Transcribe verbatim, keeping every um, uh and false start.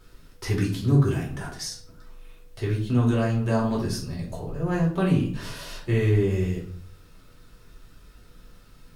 手引きのグラインダーです。手引きのグラインダーもですね、これはやっぱり、えー、